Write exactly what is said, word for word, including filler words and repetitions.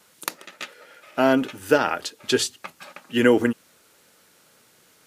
And that just, you know, when